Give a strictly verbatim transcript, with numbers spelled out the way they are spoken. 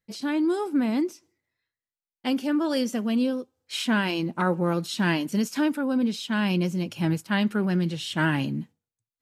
Shine movement. And Kim believes that when you shine, our world shines. And it's time for women to shine, isn't it, Kim? It's time for women to shine.